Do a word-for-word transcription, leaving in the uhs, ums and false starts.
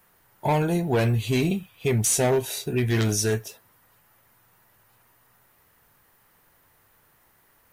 Only when he himself reveals it.